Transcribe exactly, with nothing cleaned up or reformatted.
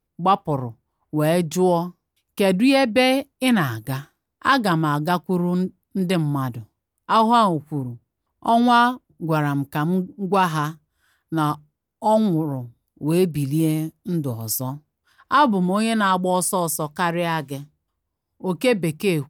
gbapụrụ wee jụọ, kedu ebe ị na-aga? Aga m agakwuru ndị mmadụ. Ahụhụ ahụ kwuru, ọnwa gwara m ka m gwa ha na ọ nwụrụ wee bilie ndụ ọzọ. Abụ m onye na-agba ọsọ ọsọ karịa gị. Oke bekee